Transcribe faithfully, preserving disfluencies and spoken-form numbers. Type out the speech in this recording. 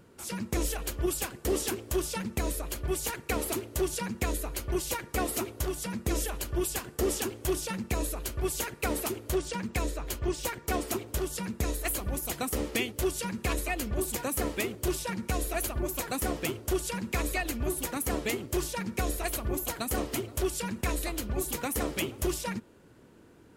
Essa moça dança bem, puxa a calça, aquele moço dança bem, puxa a calça, essa moça dança bem, puxa a calça, aquele moço dança bem, puxa a calça, essa moça dança bem, puxa a calça, aquele moço dança bem, puxa